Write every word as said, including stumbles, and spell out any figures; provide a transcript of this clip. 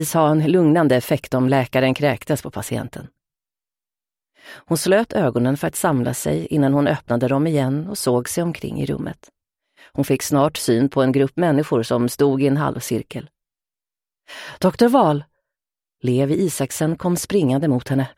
Det har en lugnande effekt om läkaren kräktes på patienten. Hon slöt ögonen för att samla sig innan hon öppnade dem igen och såg sig omkring i rummet. Hon fick snart syn på en grupp människor som stod i en halvcirkel. Doktor Wahl! Levi Isaksen kom springande mot henne.